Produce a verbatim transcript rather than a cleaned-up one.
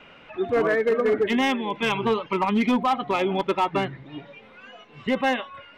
नहीं नहीं, वहाँ पे हम तो प्रधान जी के ऊपर तो, तो मौके का आता है ये पे